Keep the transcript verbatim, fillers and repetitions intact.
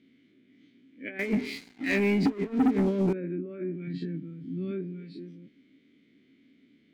Right? I mean, so you don't say, oh God, the Lord is my shepherd, the Lord is my shepherd.